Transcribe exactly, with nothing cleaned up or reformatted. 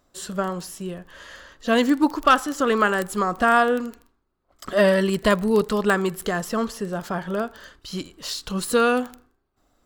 Souvent aussi, euh, j'en ai vu beaucoup passer sur les maladies mentales, euh, les tabous autour de la médication, puis ces affaires-là. Puis je trouve ça